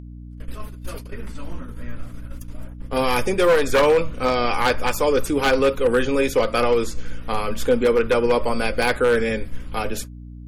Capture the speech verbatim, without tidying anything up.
It's off the tell. They in zone or van on that side? Uh, I think they were in zone. Uh, I, I saw the two high look originally, so I thought I was um, just going to be able to double up on that backer and then uh, just